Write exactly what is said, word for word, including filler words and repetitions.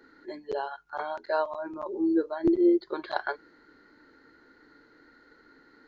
in Lagerräume umgewandelt, unter anderem